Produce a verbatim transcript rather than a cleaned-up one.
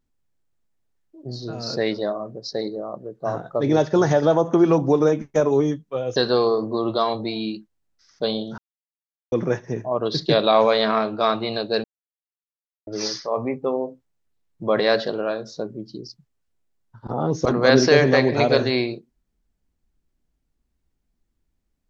जी अ, सही जवाब है, सही जवाब है, तो हाँ, आपका लेकिन आजकल ना बिल्कुल। हैदराबाद को भी लोग बोल रहे हैं कि यार वही अ, से तो गुड़गांव भी कहीं, बोल रहे और उसके हैं। अलावा यहाँ गांधीनगर भी है, तो अभी तो बढ़िया चल रहा है सभी चीज। हाँ, बट सब अमेरिका वैसे से नाम उठा रहे टेक्निकली हैं।